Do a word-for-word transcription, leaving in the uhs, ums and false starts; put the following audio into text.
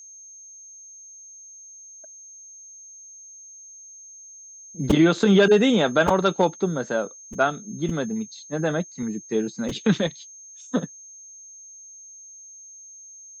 Giriyorsun ya dedin ya, ben orada koptum mesela. Ben girmedim hiç. Ne demek ki müzik teorisine girmek?